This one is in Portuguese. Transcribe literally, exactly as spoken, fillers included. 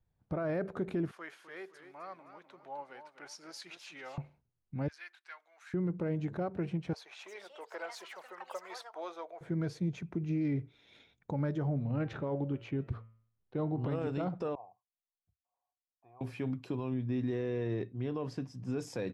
Pra época que ele foi feito, mano, muito bom, velho. Tu precisa assistir, ó. Mas aí, tu tem algum filme pra indicar pra gente assistir? Eu tô querendo assistir um filme com a minha esposa, algum filme assim, tipo de comédia romântica, algo do tipo. Tem algum pra Mano, indicar? então, tem um filme que o nome dele é mil novecentos e dezessete.